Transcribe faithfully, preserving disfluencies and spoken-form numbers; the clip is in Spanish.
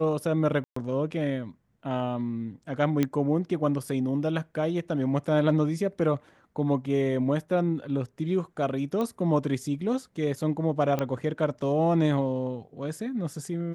O sea, me recordó que am, acá es muy común que cuando se inundan las calles, también muestran en las noticias, pero como que muestran los típicos carritos como triciclos, que son como para recoger cartones o, o ese, no sé si me